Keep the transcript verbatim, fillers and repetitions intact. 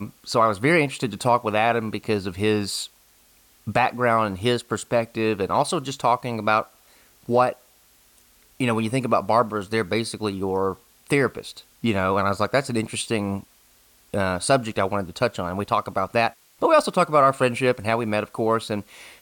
So I was very interested to talk with Adam because of his background and his perspective, and also just talking about what, you know, when you think about barbers, they're basically your therapist, you know, and I was like, that's an interesting uh, subject I wanted to touch on. And we talk about that, but we also talk about our friendship and how we met, of course, and